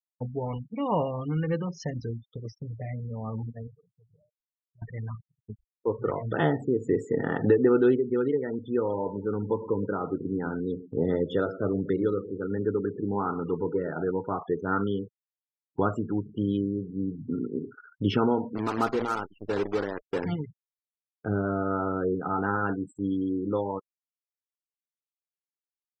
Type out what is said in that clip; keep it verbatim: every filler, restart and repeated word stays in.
buono, però non ne vedo il senso di tutto questo impegno al momento. Purtroppo, eh sì, sì, sì. Eh. De- devo, devo, devo dire che anch'io mi sono un po' scontrato i primi anni, eh, c'era stato un periodo, specialmente dopo il primo anno, dopo che avevo fatto esami quasi tutti, diciamo, ma- matematici, tra virgolette, mm. eh, analisi, logica,